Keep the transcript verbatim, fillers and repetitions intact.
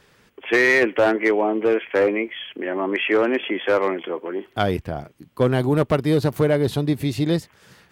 Sí, el tanque, Wanderers, Fénix, me llama Misiones y Cerro Nitrópolis. Ahí está. Con algunos partidos afuera que son difíciles,